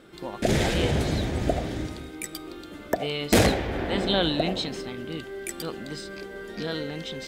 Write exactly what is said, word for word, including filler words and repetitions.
Fuck this. This. There's a little Liechtenstein, dude. Look, this little Liechtenstein.